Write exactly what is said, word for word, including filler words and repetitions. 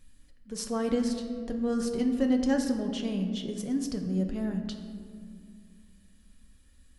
The slightest, the most infinitesimal change is instantly apparent.